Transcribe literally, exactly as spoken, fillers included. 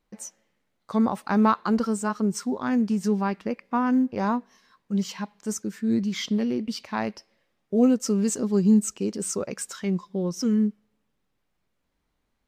Jetzt kommen auf einmal andere Sachen zu einem, die so weit weg waren, ja. Und ich habe das Gefühl, die Schnelllebigkeit, ohne zu wissen, wohin es geht, ist so extrem groß. Mhm.